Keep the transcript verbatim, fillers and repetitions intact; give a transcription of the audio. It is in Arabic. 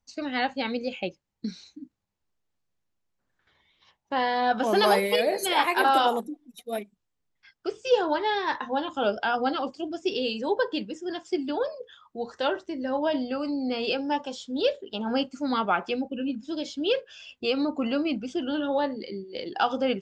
مش فيهم هيعرف يعمل لي حاجه. فبس انا والله بس ممكن حاجة بتبقى اه. لطيفة شوية. بصي هو انا هو انا خلاص آه، هو انا قلت له بصي ايه يا دوبك يلبسوا نفس اللون. واخترت اللي هو اللون يا اما كشمير، يعني هما يتفقوا مع بعض يا اما كلهم يلبسوا كشمير، يا اما كلهم يلبسوا اللون اللي هو ال- ال- الاخضر